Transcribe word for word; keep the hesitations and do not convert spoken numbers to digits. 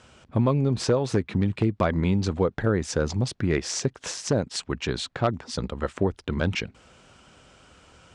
Among themselves, they communicate by means of what Perry says must be a sixth sense, which is cognizant of a fourth dimension.